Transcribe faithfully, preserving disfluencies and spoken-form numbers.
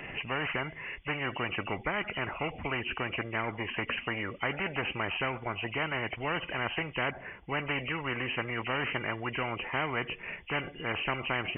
version, then you're going to go back and hopefully it's going to now be fixed for you. I did this myself once again and it worked, and I think that when they do release a new version and we don't have it, then uh, sometimes